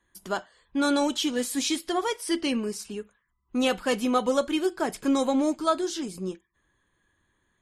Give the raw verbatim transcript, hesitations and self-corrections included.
но научилась существовать с этой мыслью. Необходимо было привыкать к новому укладу жизни.